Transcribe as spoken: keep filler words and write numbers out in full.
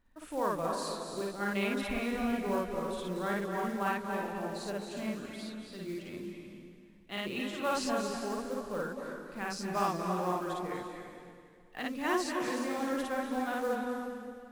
Four of us, with our names painted on the doorpost and right of one black hall set of chambers, said Eugene. And each of us has a four-foot clerk, Cass and Bob on the robber's cave. And Cass is the only respectable member